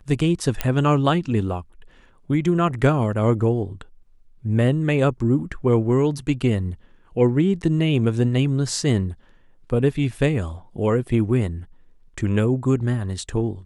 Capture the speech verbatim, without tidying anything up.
The gates of heaven are lightly locked. We do not guard our gold. Men may uproot where worlds begin, or read the name of the nameless sin, but if he fail, or if he win, to no good man is told.